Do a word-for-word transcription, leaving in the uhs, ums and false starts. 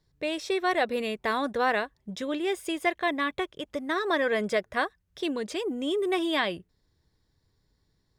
पेशेवर अभिनेताओं द्वारा जूलियस सीज़र का नाटक इतना मनोरंजक था कि मुझे नींद नहीं आई।